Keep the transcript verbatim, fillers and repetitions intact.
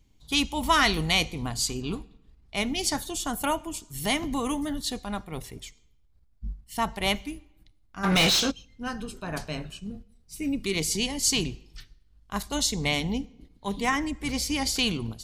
και υποβάλλουν αίτημα ασύλου, εμείς αυτούς τους ανθρώπους δεν μπορούμε να τους επαναπροωθήσουμε. Θα πρέπει αμέσως να τους παραπέμψουμε στην υπηρεσία ασύλου. Αυτό σημαίνει ότι αν η υπηρεσία ασύλου μας